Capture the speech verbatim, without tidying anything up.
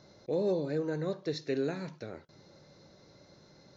Oh, è una notte stellata!